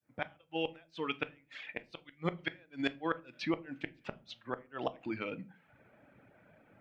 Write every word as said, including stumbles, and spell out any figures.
compatible and that sort of thing. And so we move in, and then we're at a two hundred fifty times greater likelihood.